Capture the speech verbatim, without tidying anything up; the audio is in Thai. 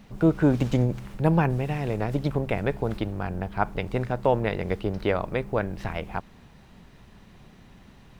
ก็คือจริงๆน้ำมันไม่ได้เลยนะจริงๆคนแก่ไม่ควรกินมันนะครับอย่างเช่นข้าวต้มเนี่ยอย่างกระเทียมเจียวไม่ควรใส่ครับ